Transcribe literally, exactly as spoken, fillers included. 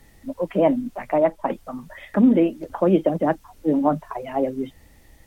屋企人大家一齊咁，咁你可以想象一又要安排啊，又要